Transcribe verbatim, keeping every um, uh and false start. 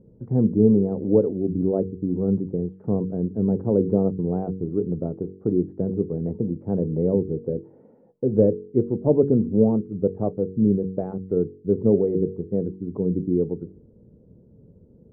time gaming out what it will be like if he runs against Trump. And, and my colleague Jonathan Last has written about this pretty extensively, and I think he kind of nails it, that that if Republicans want the toughest, meanest bastard, there's no way that DeSantis is going to be able to